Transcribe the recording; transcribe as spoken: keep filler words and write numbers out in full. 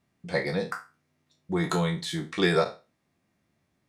pegging it. We're going to play that